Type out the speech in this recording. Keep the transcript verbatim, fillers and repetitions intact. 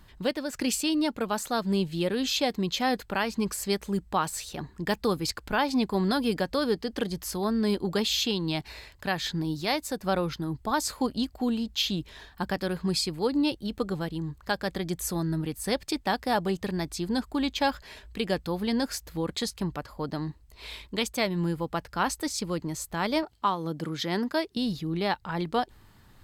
В это воскресенье православные верующие отмечают праздник Светлой Пасхи. Готовясь к празднику, многие готовят и традиционные угощения – крашеные яйца, творожную пасху и куличи, о которых мы сегодня и поговорим, как о традиционном рецепте, так и об альтернативных куличах, приготовленных с творческим подходом. Гостями моего подкаста сегодня стали Алла Друженко и Юлия Альба.